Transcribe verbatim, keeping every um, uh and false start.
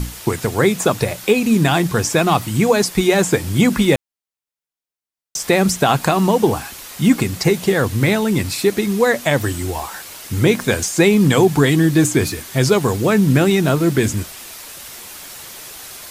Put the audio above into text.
with rates up to eighty-nine percent off U S P S and U P S. Stamps dot com mobile app. You can take care of mailing and shipping wherever you are. Make the same no-brainer decision as over one million other businesses.